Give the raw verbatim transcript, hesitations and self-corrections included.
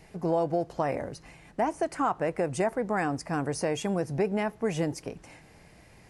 Global players. That's the topic of Jeffrey Brown's conversation with Zbigniew Brzezinski.